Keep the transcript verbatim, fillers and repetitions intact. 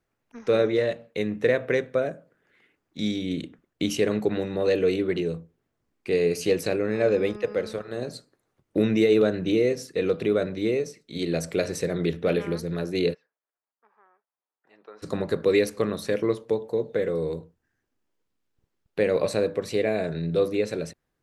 Ujú. Todavía entré a prepa y hicieron como un modelo híbrido, que si el salón era de veinte Mm, personas, un día iban diez, el otro iban diez y las clases eran virtuales los ujú, demás días. ujú. Entonces como que podías conocerlos poco, pero, pero, o sea, de por sí eran dos días a la semana.